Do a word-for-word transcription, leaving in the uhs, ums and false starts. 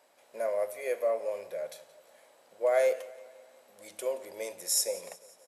Now, have you ever wondered why we don't remain the same